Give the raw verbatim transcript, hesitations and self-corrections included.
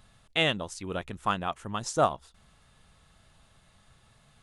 and I'll see what I can find out for myself.